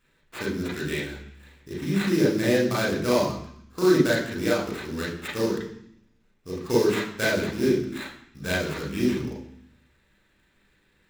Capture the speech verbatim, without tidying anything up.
said Mister Dana. If you see a man bite a dog, hurry back to the office and write the story. Of course, that is news. That is unusual.